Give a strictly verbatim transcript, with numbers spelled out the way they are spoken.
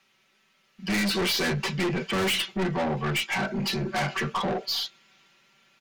These were said to be the first revolvers patented after Colt's.